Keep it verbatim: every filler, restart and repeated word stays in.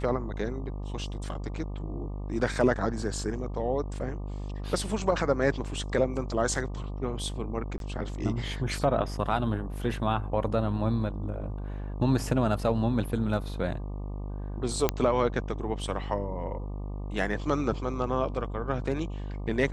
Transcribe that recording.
فعلا مكان بتخش تدفع تيكت ويدخلك عادي زي السينما تقعد، فاهم؟ بس ما فيهوش بقى خدمات، ما فيهوش الكلام ده. انت لو عايز حاجه بتروح تجيبها من السوبر ماركت مش عارف انا ايه. مش مش فارقه الصراحه، انا مش بفرقش معايا الحوار ده. انا المهم ال- المهم السينما نفسها ومهم الفيلم نفسه يعني. بالظبط. لا وهي كانت تجربه بصراحه، يعني اتمنى اتمنى ان انا اقدر اكررها تاني، لان هي